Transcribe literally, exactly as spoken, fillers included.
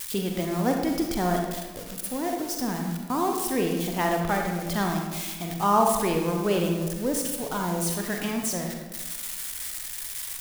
She had been elected to tell it, but before it was done, all three had had a part in the telling, and all three were waiting with wistful eyes for her answer.